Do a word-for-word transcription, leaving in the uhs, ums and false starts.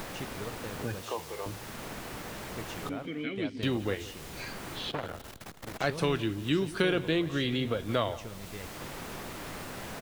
Четвертая воплощение. You wait. Shut up. I told you, you could have been greedy, but no.